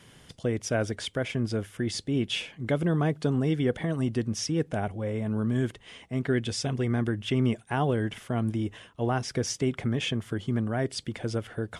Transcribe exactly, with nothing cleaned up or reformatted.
Plates as expressions of free speech. Governor Mike Dunleavy apparently didn't see it that way and removed Anchorage Assembly member Jamie Allard from the Alaska State Commission for Human Rights because of her